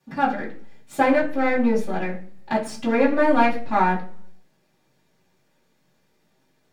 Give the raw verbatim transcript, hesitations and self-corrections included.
Covered. Sign up for our newsletter at story of my life pod